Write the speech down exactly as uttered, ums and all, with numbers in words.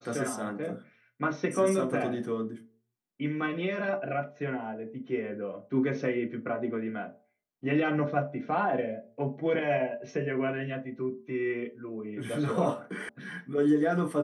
sessanta. Ma secondo te, in maniera razionale, ti chiedo, tu che sei più pratico di me, glieli hanno fatti fare oppure se li ha guadagnati tutti lui da solo? No, non glieli hanno fatti